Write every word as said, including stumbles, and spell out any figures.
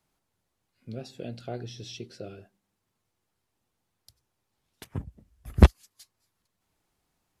Was für ein tragisches Schicksal!